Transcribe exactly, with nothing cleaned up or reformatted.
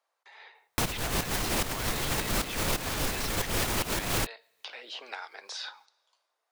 Die Stadt wurde ständig von der Verkehrsbetriebe gleichen Namens.